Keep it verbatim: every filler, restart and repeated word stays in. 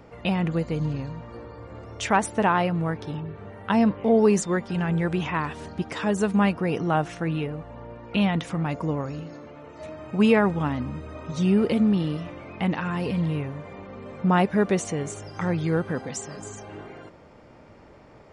and within you. Trust that I am working. I am always working on your behalf because of my great love for you and for my glory. We are one, you and me, and I and you. My purposes are your purposes.